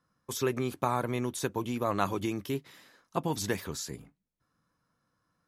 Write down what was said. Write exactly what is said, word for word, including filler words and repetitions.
Posledních pár minut se podíval na hodinky a povzdechl si.